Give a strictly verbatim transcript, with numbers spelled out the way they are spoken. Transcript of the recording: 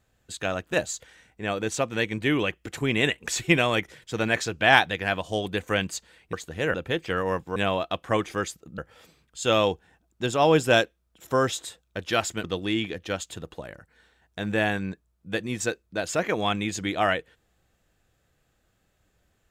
this guy like this. You know, that's something they can do like between innings, you know, like so the next at bat, they can have a whole different versus the hitter, the pitcher, or, you know, approach versus. So there's always that first adjustment, the league adjusts to the player. And then that needs that, that second one needs to be, all right,